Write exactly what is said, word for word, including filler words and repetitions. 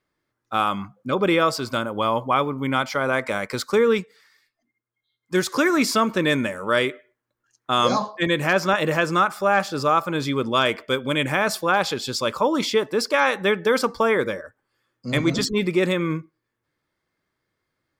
Um, nobody else has done it well. Why would we not try that guy? Because clearly, there's clearly something in there, right? Um, well, and it has not it has not flashed as often as you would like. But when it has flashed, it's just like, holy shit, this guy, there, there's a player there. Mm-hmm. And we just need to get him